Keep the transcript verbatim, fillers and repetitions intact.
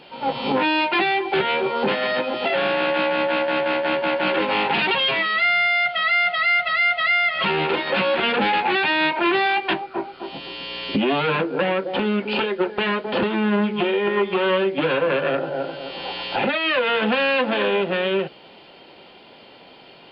Yeah, one, two, check it, one, two, yeah, yeah, yeah. Hey, hey, hey, hey.